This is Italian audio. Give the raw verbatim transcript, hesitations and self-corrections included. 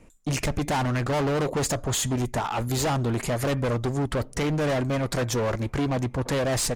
Il capitano negò loro questa possibilità, avvisandoli che avrebbero dovuto attendere almeno tre giorni prima di poter essere